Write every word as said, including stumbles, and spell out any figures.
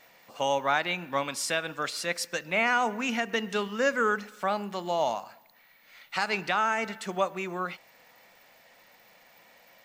Paul writing, Romans seven, verse six, but now we have been delivered from the law, having died to what we were